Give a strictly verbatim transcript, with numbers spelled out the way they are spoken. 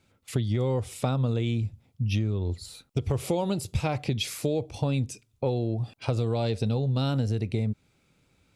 for your family jewels. The Performance Package four point oh has arrived, and oh man, is it a game.